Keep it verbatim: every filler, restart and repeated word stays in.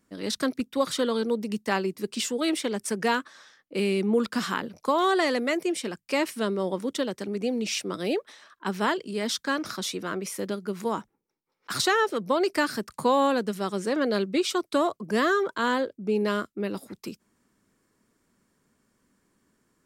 יש כאן פיתוח של אוריינות דיגיטלית וכישורים של הצגה מול קהל. כל האלמנטים של הכיף והמעורבות של התלמידים נשמרים, אבל יש כאן חשיבה מסדר גבוה. עכשיו בוא ניקח את כל הדבר הזה ונלביש אותו גם על בינה מלאכותית.